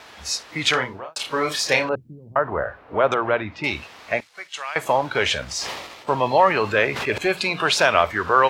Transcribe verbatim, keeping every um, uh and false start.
featuring rust-proof stainless steel hardware, weather-ready teak, and quick-dry foam cushions. For Memorial Day, get fifteen percent off your Burrow